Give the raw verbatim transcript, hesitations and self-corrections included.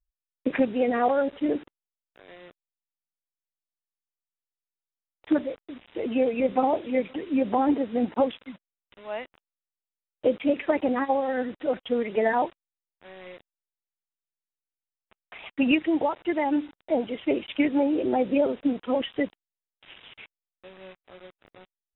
It could be an hour or two. So the, your your bond your your bond has been posted. What? It takes like an hour or two to get out. Right. But you can go up to them and just say, "Excuse me, my bail has been posted." Mm-hmm.